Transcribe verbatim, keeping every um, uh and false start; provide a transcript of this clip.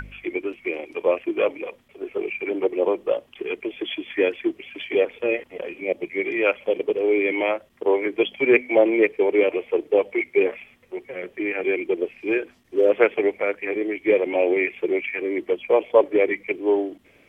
في مدرسة دراسة دابنا مثلا شرين ببنا ردة بسش سياسي وبسش سياسي يعني بجورية صار بدوية ما روي دستوري كمان يكوري على الصدق بيش بيح وكانتي هريم درسة لأساس وكانتي هريم مش ديار ما وي سلوش هريم بس فار صار دياري كذو